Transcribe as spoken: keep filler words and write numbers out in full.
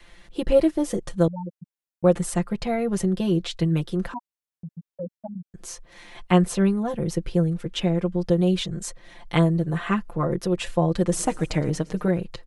He paid a visit to the library, where the secretary was engaged in making copies, answering letters appealing for charitable donations, and in the hack words which fall to the secretaries of the great.